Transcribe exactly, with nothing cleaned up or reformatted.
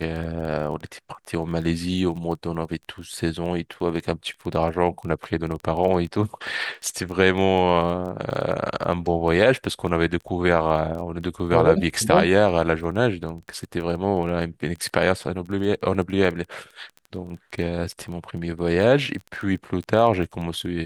euh, on était parti en Malaisie au moment où on avait tous seize ans et tout, avec un petit peu d'argent qu'on a pris de nos parents et tout. C'était vraiment euh, euh, un bon voyage parce qu'on avait découvert, euh, on a Ah découvert la vie ouais, ouais. extérieure à la jeune âge, donc c'était vraiment voilà, une, une expérience inoubliable. inoubliable. Donc, euh, c'était mon premier voyage. Et puis, plus tard, j'ai commencé